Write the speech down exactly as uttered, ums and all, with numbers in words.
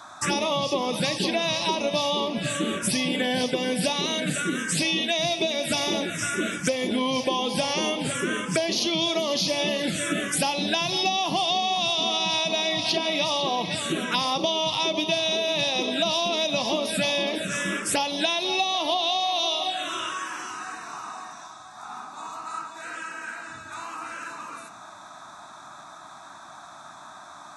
با ذکر ارباب سینه بزن سینه بزن بگو بازم بشور و شیخ صلی الله علیک یا ابا عبدالله الحسین صلی الله.